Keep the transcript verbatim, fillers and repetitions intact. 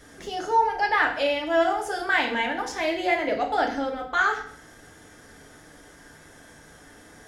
ทีเครื่องมันก็ดับเองเราต้องซื้อใหม่ไหมมันต้องใช้เรียนอ่ะเดี๋ยวก็เปิดเทอมแล้วปะ